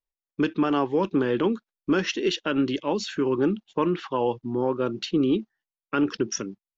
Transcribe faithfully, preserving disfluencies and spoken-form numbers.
Mit meiner Wortmeldung möchte ich an die Ausführungen von Frau Morgantini anknüpfen.